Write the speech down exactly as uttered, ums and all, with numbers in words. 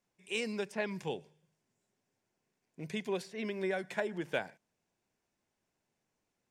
in the temple. And people are seemingly okay with that.